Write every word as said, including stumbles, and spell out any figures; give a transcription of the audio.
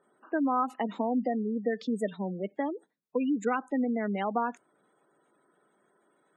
them off at home, then leave their keys at home with them, or you drop them in their mailbox